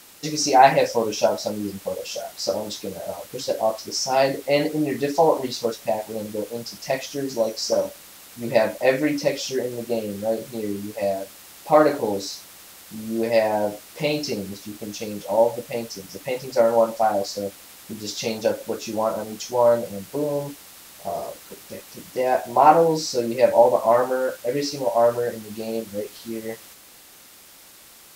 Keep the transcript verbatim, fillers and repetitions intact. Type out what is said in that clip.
As you can see, I have Photoshop, so I'm using Photoshop. So I'm just going to uh, push that off to the side. And in your default resource pack, we're going to go into textures like so. You have every texture in the game right here. You have particles. You have paintings. You can change all of the paintings. The paintings are in one file, so you just change up what you want on each one, and boom. Uh, put that to that. Models, so you have all the armor, every single armor in the game right here.